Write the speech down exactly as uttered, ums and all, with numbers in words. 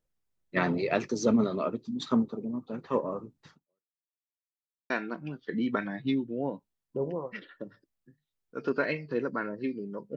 يعني آلة الزمن أنا قريت النسخة المترجمة بتاعتها وقريت. Đà Nẵng là phải đi Bà Nà Hills đúng không? Đúng rồi. Thực ra em thấy là Bà Nà Hills thì nó cũng